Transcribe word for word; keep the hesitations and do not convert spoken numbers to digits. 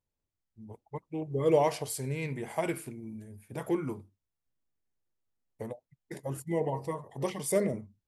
برضه بقاله عشر سنين بيحارب في ال- في ده كله. يعني ألفين وأربعتاشر حداشر سنة.